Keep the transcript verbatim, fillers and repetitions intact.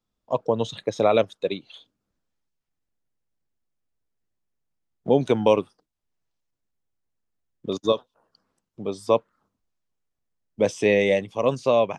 اقوى نسخ كاس العالم في التاريخ. ممكن برضه. بالظبط. بالظبط. بس يعني فرنسا